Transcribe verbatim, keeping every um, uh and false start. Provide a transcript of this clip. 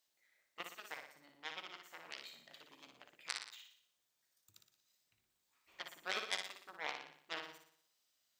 This results in a negative acceleration at the beginning of the catch. As the boat enters the water, let us